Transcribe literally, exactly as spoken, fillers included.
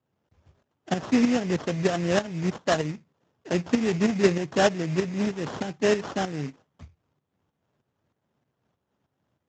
Un souvenir de cette dernière disparut, elle prit le double vocable d'église Saint-El-Saint-Louis.